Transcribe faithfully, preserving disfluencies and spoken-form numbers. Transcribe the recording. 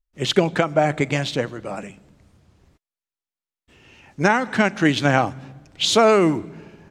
It's going to come back against everybody. And our country's now so